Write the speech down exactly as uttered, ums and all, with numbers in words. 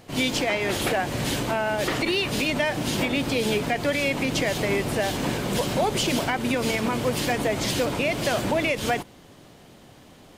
Отличаются э, три вида бюллетеней, которые печатаются. В общем объеме могу сказать, что это более двадцати.